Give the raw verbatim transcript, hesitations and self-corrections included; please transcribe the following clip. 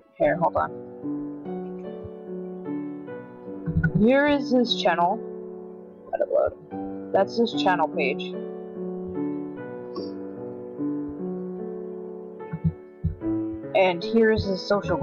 Here, hold on. Here is his channel. Let it load. That's his channel page. And here's his social